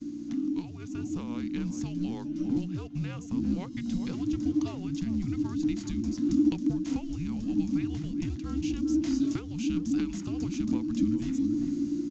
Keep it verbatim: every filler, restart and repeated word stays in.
O S S I and SOLAR will help NASA market to eligible college and university students a portfolio of available internships, fellowships, and scholarship opportunities